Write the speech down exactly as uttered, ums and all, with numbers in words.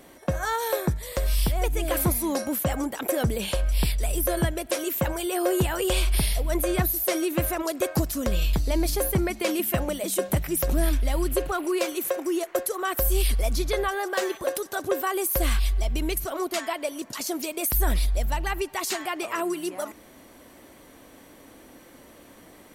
Mettez garçon sous pour faire mon dame trembler. Les isolants mettez les femmes les oye oye. Wendy a sous ce livre fait moi décontrôler. Les méchants se mettez les femmes les joutes à Chris Brown. Les Woody prend gouiller les femmes gouiller automatique. Les D J dans le man ils prend tout le temps pour valer ça. Les B M X pour monter garder les pas jamais descendre. Les vagues la vitesse garder ah oui libre.